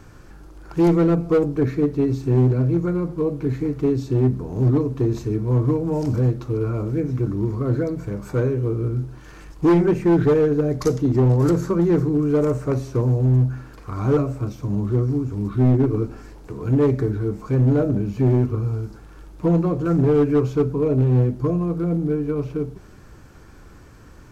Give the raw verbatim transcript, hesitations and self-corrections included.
Arrive à la porte de chez T C, il arrive à la porte de chez T C. Bonjour T C, bonjour mon maître, avez-vous de l'ouvrage à me faire faire? Oui monsieur, j'ai un cotillon, le feriez-vous à la façon? À la façon, je vous en jure, donnez que je prenne la mesure. Pendant que la mesure se prenait, pendant que la mesure se